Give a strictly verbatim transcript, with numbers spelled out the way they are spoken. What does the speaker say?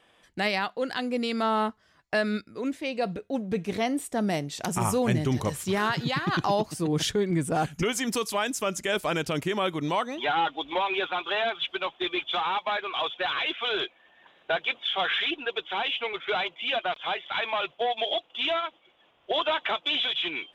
Naja, unangenehmer, ähm, unfähiger, be- begrenzter Mensch. Also ah, so ein nennt Dummkopf. Es. Ja, ja, auch so, schön gesagt. null sieben zwei zweiundzwanzig elf, Annette Kemal, guten Morgen. Ja, guten Morgen, hier ist Andreas. Ich bin auf dem Weg zur Arbeit und aus der Eifel. Da gibt es verschiedene Bezeichnungen für ein Tier. Das heißt einmal Bobenrup-Tier oder Kapichelchen.